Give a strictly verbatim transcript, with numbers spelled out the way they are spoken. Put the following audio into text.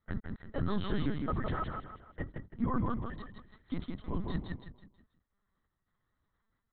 and they'll show you your job. Your